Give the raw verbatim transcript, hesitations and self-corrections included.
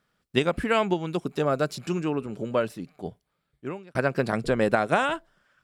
내가 필요한 부분도 그때마다 집중적으로 좀 공부할 수 있고 이런 게 가장 큰 장점에다가